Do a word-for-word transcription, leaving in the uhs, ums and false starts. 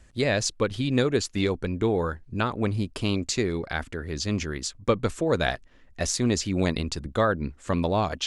Yes, but he noticed the open door, not when he came to after his injuries, but before that, as soon as he went into the garden from the lodge.